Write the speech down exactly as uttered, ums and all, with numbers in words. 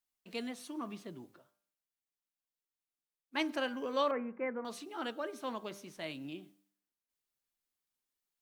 e che nessuno vi seduca. Mentre loro gli chiedono: Signore, quali sono questi segni?